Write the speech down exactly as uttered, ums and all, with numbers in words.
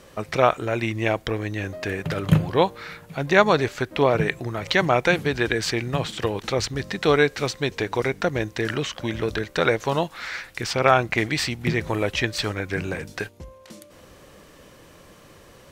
Tra la linea proveniente dal muro, andiamo ad effettuare una chiamata e vedere se il nostro trasmettitore trasmette correttamente lo squillo del telefono, che sarà anche visibile con l'accensione del led.